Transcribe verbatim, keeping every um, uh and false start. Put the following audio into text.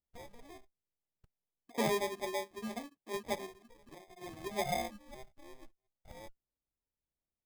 golden colour की है,